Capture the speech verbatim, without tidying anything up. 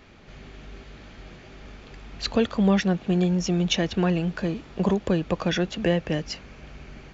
сколько можно от меня не замечать маленькой группой покажу тебе опять